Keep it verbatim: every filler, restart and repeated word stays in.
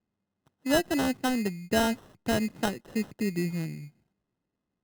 Where can I find the best pen site to study in?